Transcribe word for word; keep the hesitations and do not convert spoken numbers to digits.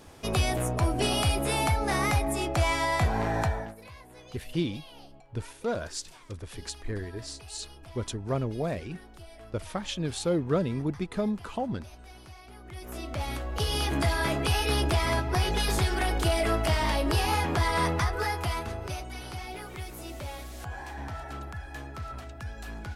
If he, the first of the fixed periodists, were to run away, the fashion of so running would become common.